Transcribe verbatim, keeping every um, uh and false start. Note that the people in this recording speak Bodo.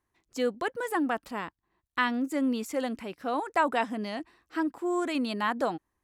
जोबोद मोजां बाथ्रा! आं जोंनि सोलोंथायखौ दावगाहोनो हांखुरै नेना दं।